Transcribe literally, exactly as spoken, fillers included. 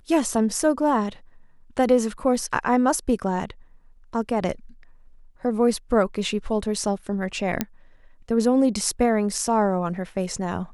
Yes, I'm so glad. That is, of course, I, I must be glad. I'll get it. Her voice broke as she pulled herself from her chair. There was only despairing sorrow on her face now.